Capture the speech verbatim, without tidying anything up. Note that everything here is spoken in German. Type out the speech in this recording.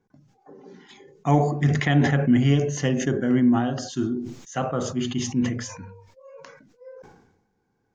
Auch "It Can't Happen Here" zählt für Barry Miles zu Zappas wichtigsten Texten.